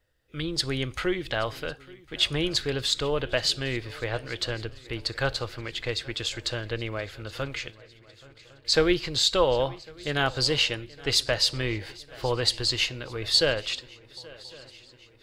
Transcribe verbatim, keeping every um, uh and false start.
means we improved alpha, which means we'll have stored a best move if we hadn't returned a beta cutoff, in which case we just returned anyway from the function. So we can store in our position this best move for this position that we've searched.